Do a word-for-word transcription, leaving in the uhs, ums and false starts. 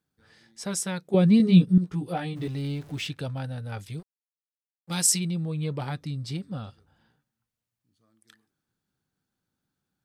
sasa kwa nini mtu aendelee kushikamana navyo? Basi ni mwenye bahati njema